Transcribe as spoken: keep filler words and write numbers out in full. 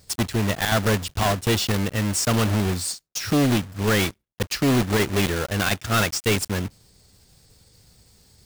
between the average politician and someone who is truly great, a truly great leader, an iconic statesman.